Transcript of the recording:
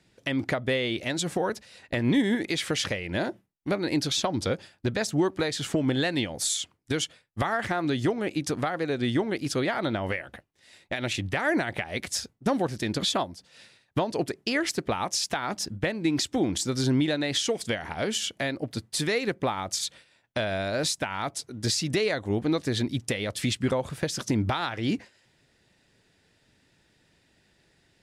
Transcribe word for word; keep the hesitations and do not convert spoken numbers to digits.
M K B enzovoort. En nu is verschenen, wel een interessante, de Best Workplaces for Millennials. Dus waar, gaan de jonge, waar willen de jonge Italianen nou werken? Ja, en als je daarnaar kijkt, dan wordt het interessant. Want op de eerste plaats staat Bending Spoons. Dat is een Milanees softwarehuis. En op de tweede plaats uh, staat de Sidea Group. En dat is een I T-adviesbureau gevestigd in Bari.